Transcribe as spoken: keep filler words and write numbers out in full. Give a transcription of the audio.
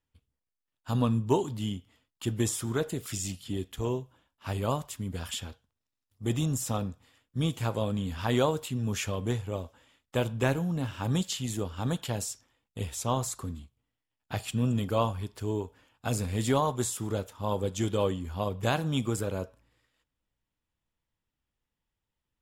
همان بعدی که به صورت فیزیکی تو حیات می بخشد. بدین سان می توانی حیاتی مشابه را در درون همه چیز و همه کس احساس کنی. اکنون نگاه تو از حجاب صورتها و جداییها در می گذرد